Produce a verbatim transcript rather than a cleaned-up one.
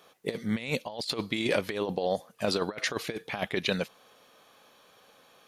It may also be available as a retrofit package in the future.